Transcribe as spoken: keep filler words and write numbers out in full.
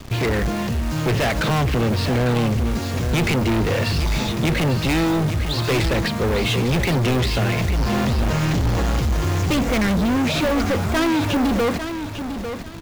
here with that confidence, knowing you can do this. You can do space exploration. You can do science. Space N I U shows that science can be both